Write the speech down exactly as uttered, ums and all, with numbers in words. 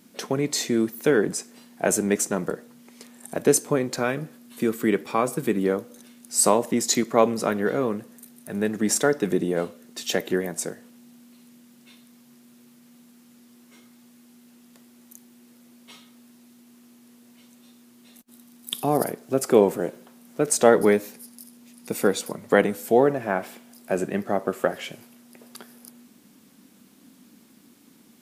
twenty-two thirds as a mixed number. At this point in time, feel free to pause the video, solve these two problems on your own, and then restart the video to check your answer. Alright, let's go over it. Let's start with the first one, writing four and a half as an improper fraction.